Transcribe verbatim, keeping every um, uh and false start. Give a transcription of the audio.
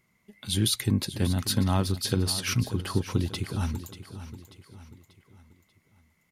Süßkind der nationalsozialistischen Kulturpolitik an.